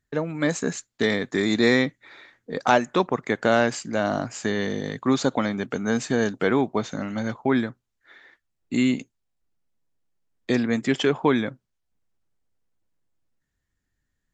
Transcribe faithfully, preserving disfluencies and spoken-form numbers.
Era un mes, este, te diré, eh, alto, porque acá es la, se cruza con la independencia del Perú, pues en el mes de julio. Y el veintiocho de julio,